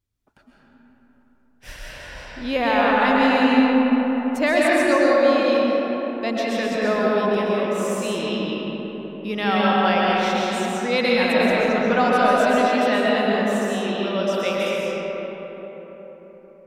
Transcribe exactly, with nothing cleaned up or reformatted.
Yeah, I mean, terraces go weak, then she says go weak and you'll see. You know, like she's creating that space, but also as soon as she says then we'll see Willow's face.